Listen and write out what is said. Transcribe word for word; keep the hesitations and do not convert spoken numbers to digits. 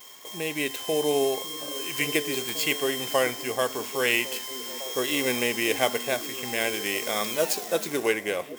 maybe a total, if you can get these a bit cheaper, even find them through Harbor Freight, or even maybe a Habitat for Humanity. Um, that's that's a good way to go.